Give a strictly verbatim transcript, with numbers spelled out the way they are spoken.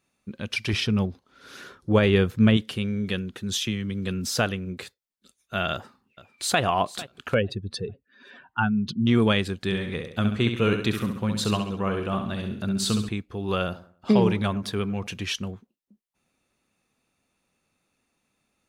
a traditional way of making and consuming and selling, uh, say, art, creativity, and newer ways of doing it. And people are at different points along the road, aren't they? And, and some people are holding mm. on to a more traditional